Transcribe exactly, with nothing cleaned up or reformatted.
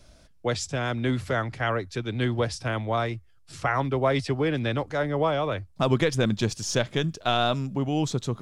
West Ham, newfound character, the new West Ham way, found a way to win, and they're not going away, are they? Uh, we'll get to them in just a second. Um, we will also talk